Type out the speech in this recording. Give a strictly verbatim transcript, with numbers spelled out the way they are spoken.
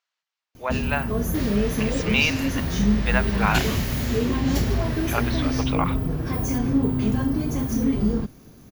والّا اسمين بنفس العقد؟ مش عارف السؤال ده بصراحة.